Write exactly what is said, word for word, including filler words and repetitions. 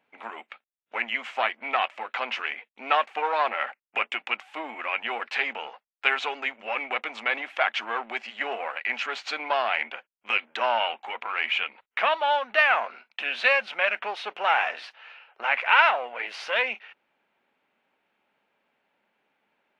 Group, when you fight not for country, not for honor, but to put food on your table, there's only one weapons manufacturer with your interests in mind, the Dahl Corporation. Come on down to Zed's Medical Supplies. Like I always say,